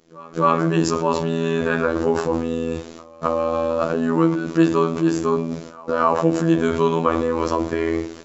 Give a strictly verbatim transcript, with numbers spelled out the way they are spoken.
You want to support me, then like vote for me. Uh, you would please don't, please don't. Like, hopefully they don't know my name or something.